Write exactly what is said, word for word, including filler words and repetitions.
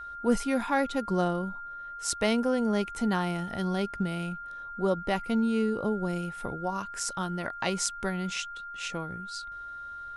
With your heart aglow, spangling Lake Tenaya and Lake May will beckon you away for walks on their ice-burnished shores.